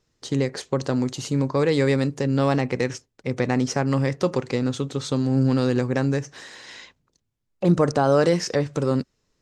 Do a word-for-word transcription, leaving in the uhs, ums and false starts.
Chile exporta muchísimo cobre y obviamente no van a querer eh, penalizarnos esto porque nosotros somos uno de los grandes importadores, eh, perdón,